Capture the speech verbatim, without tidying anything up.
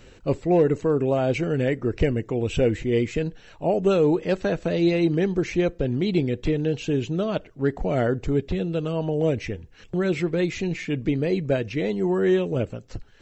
of Florida Fertilizer and Agrochemical Association, although F F A A membership and meeting attendance is not required to attend the N A M A luncheon. Reservations should be made by January eleventh.